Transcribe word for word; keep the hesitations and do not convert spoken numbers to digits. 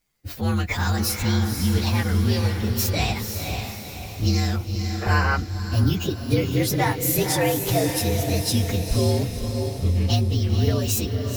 Former college team, you would have a really good staff, you know, um, and you could, there, there's about six or eight coaches that you could pull and be really successful.